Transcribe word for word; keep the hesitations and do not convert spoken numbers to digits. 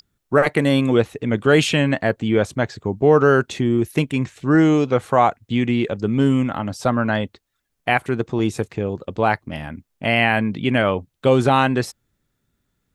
reckoning with immigration at the U S Mexico border to thinking through the fraught beauty of the moon on a summer night after the police have killed a black man. And, you know, goes on to